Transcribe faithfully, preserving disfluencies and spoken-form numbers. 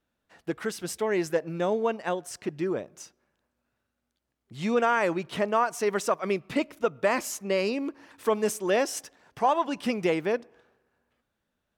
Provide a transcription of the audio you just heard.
The Christmas story is that no one else could do it. You and I, we cannot save ourselves. I mean, pick the best name from this list, probably King David.